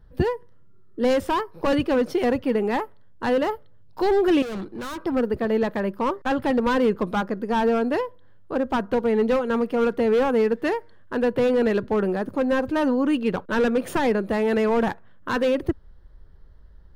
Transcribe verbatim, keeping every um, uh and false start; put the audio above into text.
லேசாக கொதிக்க வச்சு இறக்கிடுங்க. அதில் குங்குலியம் நாட்டு மருந்து கடையில் கிடைக்கும், கல்கண்டு மாதிரி இருக்கும் பார்க்கறதுக்கு. அதை வந்து ஒரு பத்தோ பதினஞ்சோ நமக்கு எவ்வளோ தேவையோ அதை எடுத்து அந்த தேங்காய் எண்ணெயில் போடுங்க. அது கொஞ்ச நேரத்தில் அது உருகிடும், நல்லா மிக்ஸ் ஆகிடும் தேங்காய் எண்ணெயோட. அதை எடுத்து